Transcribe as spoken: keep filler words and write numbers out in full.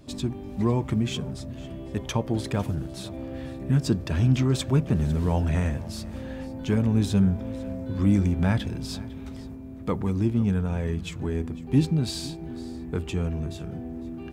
to royal commissions. It topples governments. You know, it's a dangerous weapon in the wrong hands. Journalism really matters, but we're living in an age where the business of journalism